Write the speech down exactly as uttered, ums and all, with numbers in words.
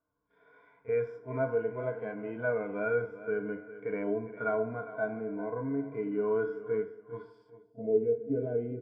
Es una película que a mí la verdad este, me creó un trauma tan enorme que yo, este, pues, como yo, yo la vi